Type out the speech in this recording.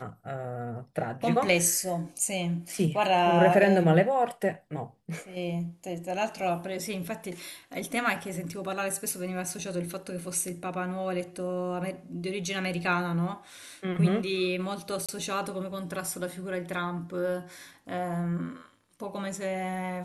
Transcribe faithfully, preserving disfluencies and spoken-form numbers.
eh, tragico. Complesso, sì. Sì, un Guarda, referendum alle ehm, porte, no. sì, te- tra l'altro, ha pre- sì, infatti eh, il tema è che sentivo parlare spesso, veniva associato il fatto che fosse il Papa nuovo eletto amer- di origine americana, no? Mhm. Quindi molto associato come contrasto alla figura di Trump, ehm, un po' come se